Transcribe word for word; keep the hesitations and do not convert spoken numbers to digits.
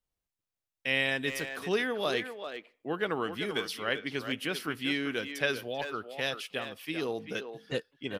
And it's a clear, like, we're going to review this, right? Because we just reviewed a Tez Walker catch down the field that, you know,